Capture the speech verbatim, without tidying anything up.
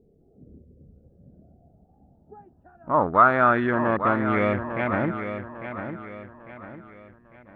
Oh, why are you not on your cannon?